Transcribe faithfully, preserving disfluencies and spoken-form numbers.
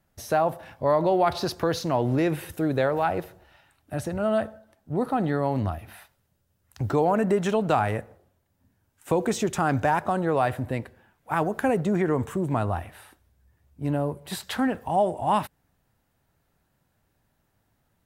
myself, or I'll go watch this person, I'll live through their life. And I say, no, no, no, work on your own life. Go on a digital diet, focus your time back on your life and think, wow, what could I do here to improve my life? You know, just turn it all off.